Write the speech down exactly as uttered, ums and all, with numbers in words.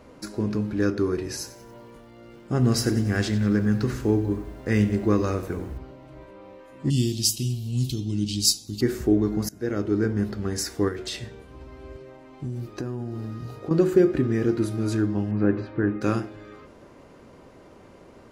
contempladores. A nossa linhagem no elemento fogo é inigualável. E eles têm muito orgulho disso, porque fogo é considerado o elemento mais forte. Então, quando eu fui a primeira dos meus irmãos a despertar,